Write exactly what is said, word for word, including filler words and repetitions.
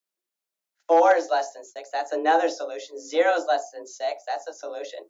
four is less than six. That's another solution. zero is less than six. That's a solution.